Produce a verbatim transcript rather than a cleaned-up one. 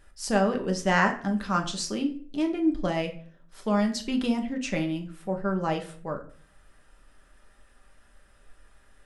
So it was that, unconsciously and in play, Florence began her training for her life work.